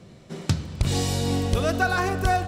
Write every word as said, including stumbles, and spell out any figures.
¿Dónde está la gente del